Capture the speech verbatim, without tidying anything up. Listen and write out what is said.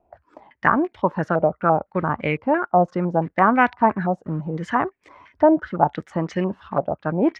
Dann Professor Doktor Gunnar Elke aus dem Sankt Bernward Krankenhaus in Hildesheim, dann Privatdozentin Frau Doktor Med